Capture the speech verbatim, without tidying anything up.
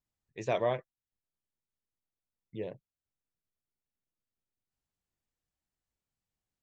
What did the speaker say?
Is that right? Yeah.